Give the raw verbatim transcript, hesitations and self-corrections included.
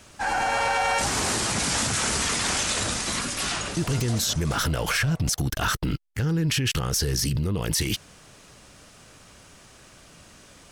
Übrigens, wir machen auch Schadensgutachten. Garlensche Straße siebenundneunzig.